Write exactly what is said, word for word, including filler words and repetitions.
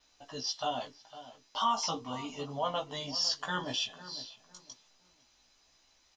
at this time, possibly in one of these skirmishes.